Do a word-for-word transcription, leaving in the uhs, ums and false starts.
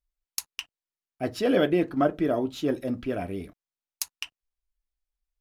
Achiel e adek mar piero auchiel en piero ariyo.